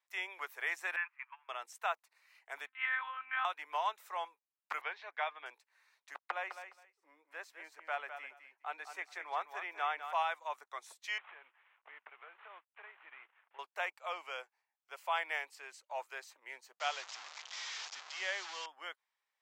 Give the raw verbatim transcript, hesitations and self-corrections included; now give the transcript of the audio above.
with resident in Wolmaranstad, and the D A will now demand from provincial government to place this municipality under section one thirty-nine point five of the Constitution, where provincial treasury will take over the finances of this municipality. The D A will work